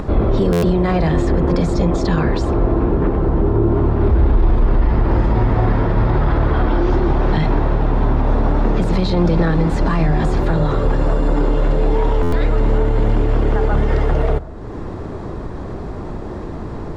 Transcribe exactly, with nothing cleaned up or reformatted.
He would unite us with the distant stars. But his vision did not inspire us for long.